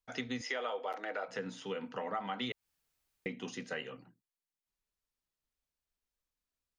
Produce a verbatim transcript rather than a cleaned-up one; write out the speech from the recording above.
artifiziala barneratzen zuen programari deitu zitzaion.